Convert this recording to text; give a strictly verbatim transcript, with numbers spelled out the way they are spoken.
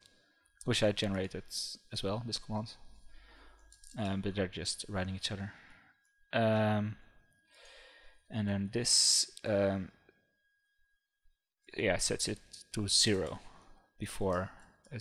which I generated as well, this command, um, but they're just writing each other. Um, and then this um, yeah sets it to zero before